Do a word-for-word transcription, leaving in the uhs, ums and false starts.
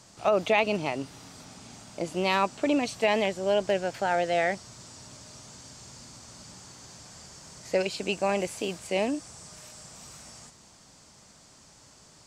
oh, Dragon Head is now pretty much done. There's a little bit of a flower there. So it should be going to seed soon.